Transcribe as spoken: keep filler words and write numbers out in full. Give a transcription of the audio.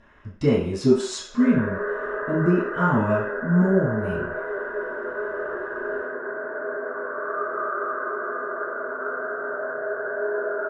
days of spring and the hour morning.